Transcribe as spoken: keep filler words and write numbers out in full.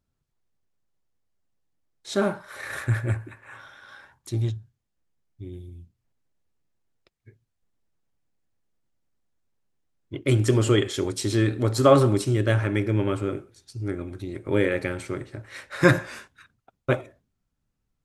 是啊，今天嗯，你哎，你这么说也是，我其实我知道是母亲节，但还没跟妈妈说那个母亲节，我也来跟她说一下。会